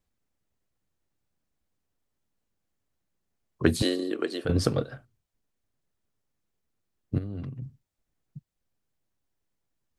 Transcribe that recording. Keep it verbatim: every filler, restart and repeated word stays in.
微积微积分什么的。嗯，